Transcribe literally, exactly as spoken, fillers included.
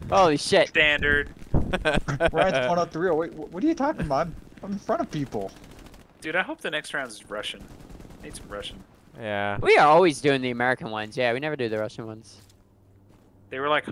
Holy shit. Standard. Ryan's going out the real. Wait, what are you talking about? I'm in front of people. Dude, I hope the next round is Russian. I need some Russian. Yeah. We are always doing the American ones. Yeah, we never do the Russian ones. They were like